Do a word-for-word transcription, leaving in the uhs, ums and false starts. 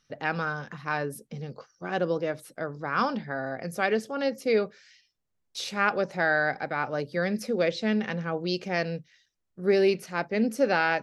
Emma has an incredible gift around her. And so I just wanted to chat with her about like your intuition and how we can really tap into that